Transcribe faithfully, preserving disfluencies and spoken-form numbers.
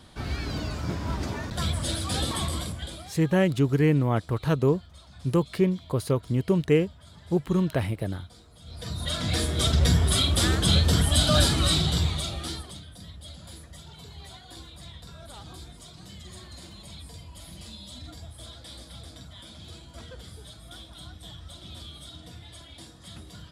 ᱥᱮᱫᱟᱭ ᱡᱩᱜᱽᱨᱮ ᱱᱚᱣᱟ ᱴᱚᱴᱷᱟ ᱫᱚ ᱫᱚᱠᱠᱷᱤᱱ ᱠᱳᱥᱚᱠ ᱧᱩᱛᱩᱢᱛᱮ ᱩᱯᱨᱩᱢ ᱛᱟᱦᱮᱸ ᱠᱟᱱᱟ ᱾